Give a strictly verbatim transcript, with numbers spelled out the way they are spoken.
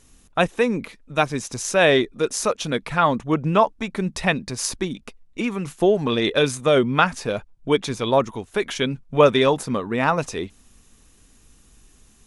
I think, that is to say, that such an account would not be content to speak, even formally, as though matter, which is a logical fiction, were the ultimate reality.